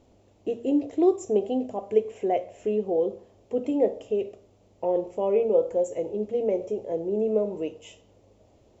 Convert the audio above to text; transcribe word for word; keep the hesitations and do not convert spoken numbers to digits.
It includes making public flat freehold, putting a cap on foreign workers and implementing a minimum wage